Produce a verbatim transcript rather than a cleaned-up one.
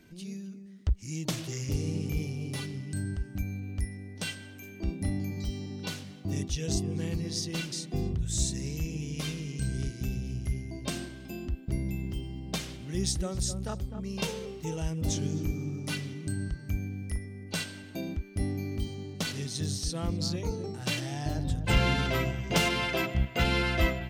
you here today. There are just many things to say. Please don't stop me till I'm through. This is something I have to do.